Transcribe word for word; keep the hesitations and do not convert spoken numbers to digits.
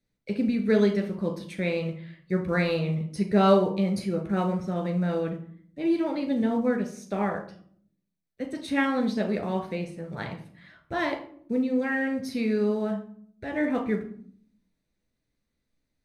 It can be really difficult to train your brain to go into a problem-solving mode. Maybe you don't even know where to start. It's a challenge that we all face in life. But when you learn to better help your